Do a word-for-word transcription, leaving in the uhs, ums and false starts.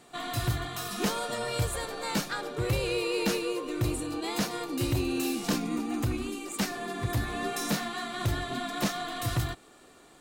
You're the reason that I breathe, the reason that I need you.